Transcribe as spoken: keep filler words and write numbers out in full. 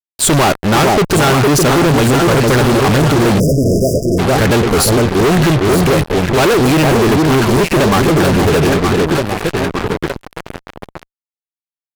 சுமார் நாற்பத்தி நான்கு சதுர மைல் பரப்பளவில் அமைந்துள்ள கடல் பசுமல் ஓய்வில் போன்ற பல உயிரினங்களுக்கு இருப்பிடமாக விளங்குகிறது.